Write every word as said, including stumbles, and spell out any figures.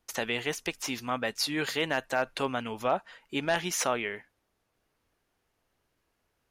avaient respectivement battu Renata Tomanova et Mary Sawyer.